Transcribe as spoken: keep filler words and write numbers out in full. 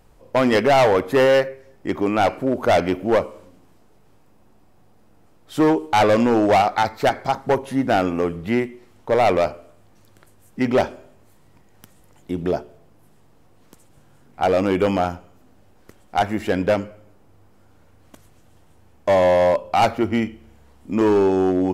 onye ga woche ikuna kuka gekwa so alono wa acha papochi na loje kola lo igla igla alono idoma achu shendam o achu hi no